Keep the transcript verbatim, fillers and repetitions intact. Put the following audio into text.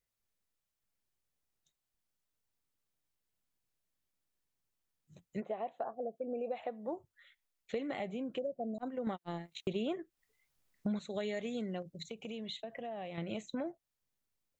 انت عارفه احلى فيلم ليه بحبه؟ فيلم قديم كده كان عامله مع شيرين. هما صغيرين لو تفتكري، مش فاكره يعني اسمه.